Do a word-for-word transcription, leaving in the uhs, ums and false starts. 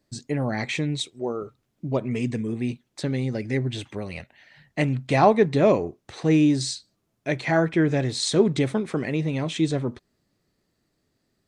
interactions were what made the movie to me. Like, they were just brilliant. And Gal Gadot plays a character that is so different from anything else she's ever played.